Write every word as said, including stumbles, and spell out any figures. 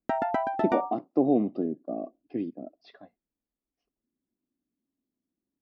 結構アットホームというか、距離が近い。